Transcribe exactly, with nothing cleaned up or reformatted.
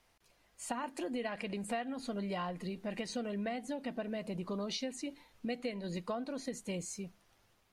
Sartre dirà che l'inferno sono gli altri perché sono il mezzo che permette di conoscersi mettendosi contro se stessi.